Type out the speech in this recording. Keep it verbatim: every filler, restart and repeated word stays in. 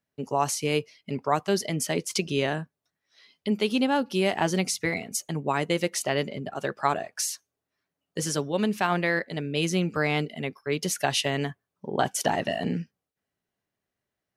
Glossier and brought those insights to Ghia, and thinking about Ghia as an experience and why they've extended into other products. This is a woman founder, an amazing brand, and a great discussion. Let's dive in.